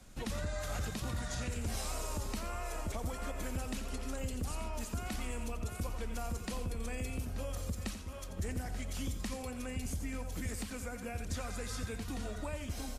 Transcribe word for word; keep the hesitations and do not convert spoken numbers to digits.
I can book a change. I wake up and I look at lanes. This the pen, motherfucker, not a bowling lane. And I can keep going lane, still pissed, cause I got a charge they should've threw away.